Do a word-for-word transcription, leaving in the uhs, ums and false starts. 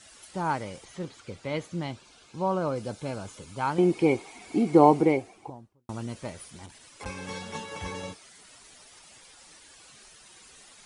Stare srpske pesme, voleo je da peva sevdalinke i dobre komponovane pesme.